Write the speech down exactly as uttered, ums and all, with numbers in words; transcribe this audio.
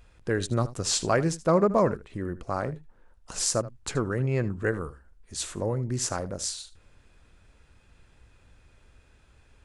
"There's not the slightest doubt about it," he replied. "A subterranean river is flowing beside us."